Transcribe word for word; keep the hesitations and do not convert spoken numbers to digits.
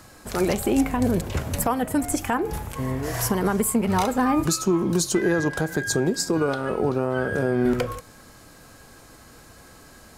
Was man gleich sehen kann. Und zweihundertfünfzig Gramm. Mhm. Muss man immer ein bisschen genau sein. Bist du, bist du eher so Perfektionist oder, oder ähm